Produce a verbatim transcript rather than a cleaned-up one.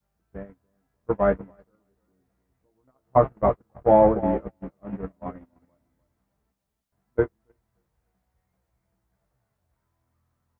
bank providing services, but we're not talking about the quality of the underlying.